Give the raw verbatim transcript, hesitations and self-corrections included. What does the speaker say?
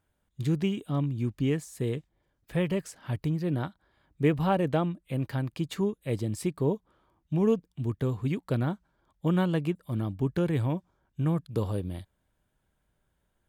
ᱡᱩᱫᱤ ᱟᱢ ᱤᱭᱩᱯᱤᱮᱥ ᱥᱮ ᱯᱷᱮᱰᱮᱠᱥ ᱦᱟᱹᱴᱤᱧ ᱨᱮᱱᱟᱜ ᱵᱮᱵᱷᱟᱨ ᱮᱫᱟᱢ, ᱮᱱᱠᱷᱟᱱ ᱠᱤᱪᱷᱩ ᱮᱡᱮᱱᱥᱤ ᱠᱚ ᱢᱩᱲᱩᱫ ᱵᱩᱴᱟᱹ ᱦᱩᱭᱩᱜ ᱠᱟᱱᱟ ᱾ ᱚᱱᱟ ᱞᱟᱹᱜᱤᱫ ᱚᱱᱟ ᱵᱩᱴᱟᱹ ᱨᱮᱦᱚᱸ ᱱᱳᱴ ᱫᱚᱦᱚᱭ ᱢᱮ ᱾